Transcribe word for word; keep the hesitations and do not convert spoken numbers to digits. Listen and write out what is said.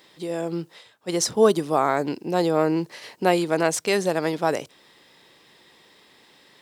Hogy, hogy ez hogy van? Nagyon naívan azt képzelem, hogy van egy